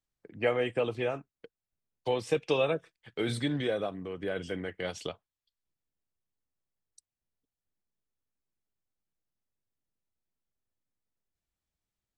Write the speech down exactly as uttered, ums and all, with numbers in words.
Jamaikalı falan. Konsept olarak özgün bir adamdı o diğerlerine kıyasla.